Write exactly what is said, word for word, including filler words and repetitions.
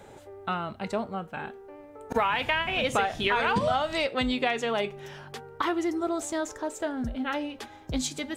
Um, I don't love that. Rye Guy is but a hero? I love it when you guys are like, I was in Little Snail's custom and I and she did this